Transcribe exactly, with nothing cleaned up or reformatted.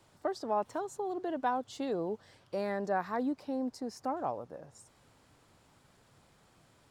First of all, tell us a little bit about you and uh, how you came to start all of this.